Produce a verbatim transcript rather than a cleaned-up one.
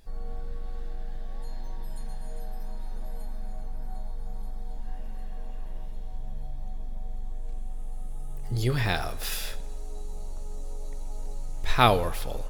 You have powerful